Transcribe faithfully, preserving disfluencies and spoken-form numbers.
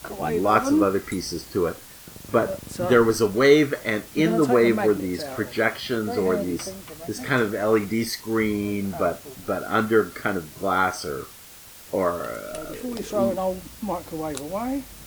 lots of other pieces to it. But there was a wave, and in the wave were these projections or these this kind of L E D screen, but but under kind of glass or or. Uh, truly throw an old microwave away.